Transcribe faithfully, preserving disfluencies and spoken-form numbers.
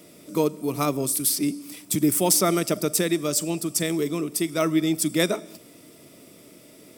God will have us to see. Today, First Samuel chapter thirty, verse one to ten, we're going to take that reading together.